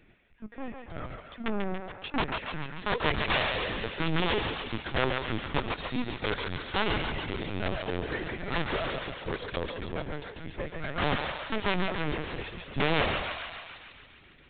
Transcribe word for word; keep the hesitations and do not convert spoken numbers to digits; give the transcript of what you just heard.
Okay. Uh, to change focus, the music, because we couldn't see the person singing, doing nothing, of course, goes to weather. Yeah.